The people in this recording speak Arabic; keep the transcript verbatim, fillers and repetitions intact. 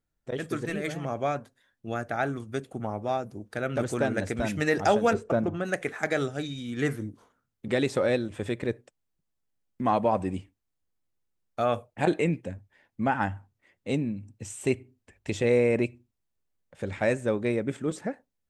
تعيش في انتوا الاتنين الزريبه عيشوا مع يعني. بعض، وهتعلوا في بيتكم مع بعض والكلام ده طب كله، استنى لكن مش استنى من عشان الاول اطلب استنى، منك الحاجه الهاي ليفل. جالي سؤال في فكره مع بعض دي. اه. هل انت مع ان الست تشارك في الحياه الزوجيه بفلوسها،